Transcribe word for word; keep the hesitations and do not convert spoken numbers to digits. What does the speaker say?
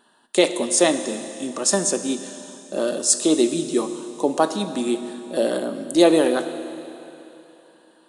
che consente, in presenza di eh, schede video compatibili, eh, di avere la